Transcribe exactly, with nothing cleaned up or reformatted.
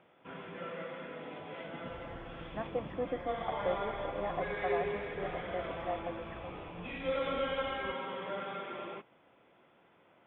Nach dem Schulbesuch absolvierte er als Verwaltungswirt der Sozialversicherung.